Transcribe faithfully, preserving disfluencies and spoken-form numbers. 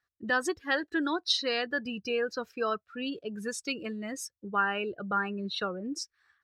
Does it help to not share the details of your pre existing illness while buying insurance?